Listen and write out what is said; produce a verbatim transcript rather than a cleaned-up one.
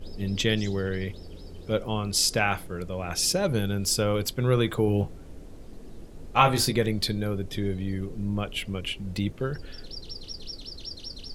in January, but on staff for the last seven. And so it's been really cool, obviously getting to know the two of you much, much deeper.